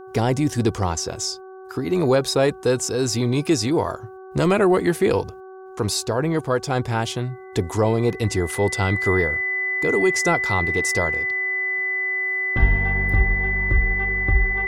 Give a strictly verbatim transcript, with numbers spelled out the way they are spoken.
guide you through the process, creating a website that's as unique as you are, no matter what your field. From starting your part-time passion to growing it into your full-time career, go to Wix dot com to get started.